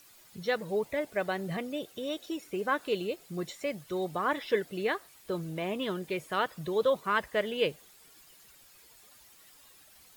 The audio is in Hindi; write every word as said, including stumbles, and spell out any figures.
जब होटल प्रबंधन ने एक ही सेवा के लिए मुझसे दो बार शुल्क लिया तो मैंने उनके साथ दो दो हाथ कर लिए।